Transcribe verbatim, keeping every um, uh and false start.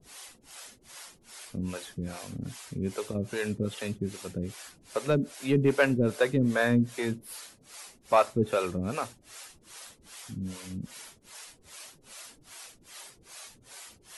समझ गया मैं। ये तो काफ़ी इंटरेस्टिंग चीज़ बताई। मतलब ये डिपेंड करता है कि मैं किस पाथ पे चल रहा हूँ, है ना। हम्म,